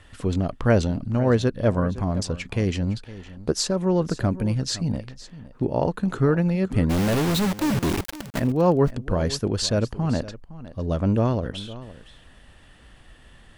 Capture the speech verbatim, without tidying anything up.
was not present, nor is it ever upon such occasions, but several of the company had seen it, who all concurred in the opinion that it was a good beef, and well worth the price that was set upon it, eleven dollars.